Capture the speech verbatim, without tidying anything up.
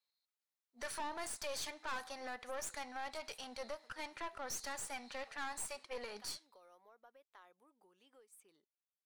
The former station parking lot was converted into the Contra Costa Central Transit Village. গৰমৰ বাবে তাৰবোৰ গলি গৈছিল